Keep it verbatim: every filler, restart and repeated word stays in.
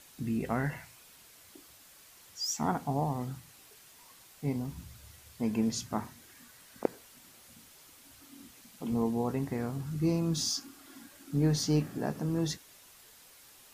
B R. Sana all. Ayun, no? May games pa. Pag naboboring kayo, games, music, lahat ng music.